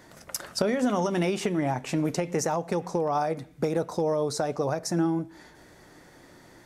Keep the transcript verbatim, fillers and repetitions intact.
So here's an elimination reaction. We take this alkyl chloride, beta-chlorocyclohexanone,